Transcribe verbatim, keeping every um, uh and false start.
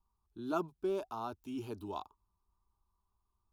لب پہ آتی ہے دعا